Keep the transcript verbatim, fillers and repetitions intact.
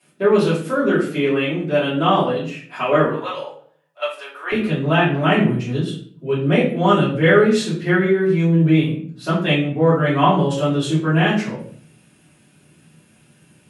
There was a further feeling that a knowledge, however little, of the Greek and Latin languages would make one a very superior human being, something bordering almost on the supernatural.